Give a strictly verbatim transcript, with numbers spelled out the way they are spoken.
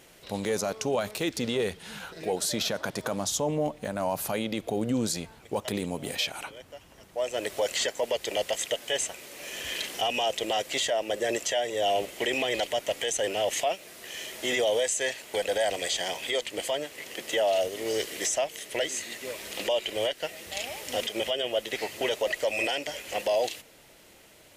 Pongeza hatua ya K T D A kuwahusisha katika masomo yanayowafaidi kwa ujuzi wa kilimo biashara. Kwanza ni kuhakikisha kwamba tunatafuta pesa ama tunahakikisha majani chai ya ukulima inapata pesa inayofaa ili waweze kuendelea na maisha yao. Hiyo tumefanya kupitia reserve price ambao tumeweka na tumefanya mabadiliko kule katika Munanda ambao